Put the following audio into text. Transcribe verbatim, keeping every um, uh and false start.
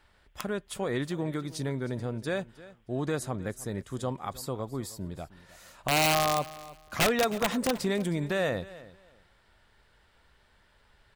팔 회 초 엘지 공격이 진행되는 현재 오 대 삼 넥센이 두 점 앞서가고 있습니다. 아, 가을 야구가 한창 진행 중인데